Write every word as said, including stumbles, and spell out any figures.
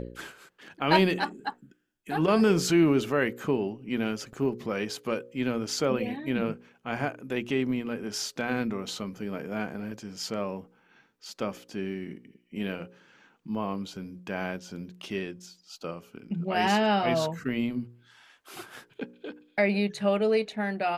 I mean, it, London Zoo is very cool. You know, it's a cool place, but you know, the selling. Yeah. You know, I had they gave me like this stand or something like that, and I had to sell stuff to you know, moms and dads and kids stuff and wow. ice, ice cream. Are you totally turned off